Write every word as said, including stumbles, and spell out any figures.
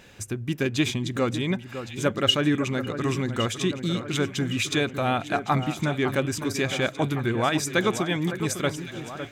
bite dziesięć godzin, zapraszali różnego, różnych gości i rzeczywiście ta ambitna, wielka dyskusja się odbyła i z tego co wiem nikt nie stracił.